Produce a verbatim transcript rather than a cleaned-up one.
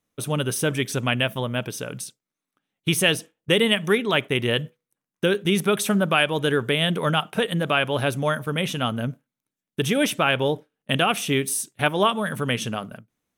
was one of the subjects of my Nephilim episodes. He says, they didn't breed like they did. The, these books from the Bible that are banned or not put in the Bible has more information on them. The Jewish Bible and offshoots have a lot more information on them.